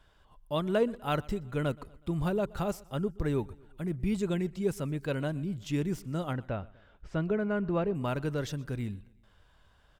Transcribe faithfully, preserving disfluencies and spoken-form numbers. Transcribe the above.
Online आर्थिक गणक तुम्हाला खास अनुप्रयोग आणि बीजगणितीय समीकरणांनी जेरीस न आणता, संगणनांद्वारे मार्गदर्शन करील.